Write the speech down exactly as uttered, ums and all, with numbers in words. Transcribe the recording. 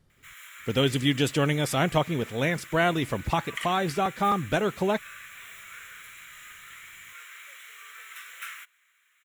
For those of you just joining us, I'm talking with Lance Bradley from Pocket Fives dot com. Better collect.